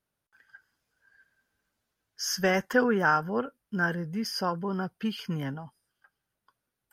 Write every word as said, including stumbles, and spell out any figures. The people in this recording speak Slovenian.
Svetel javor naredi sobo napihnjeno.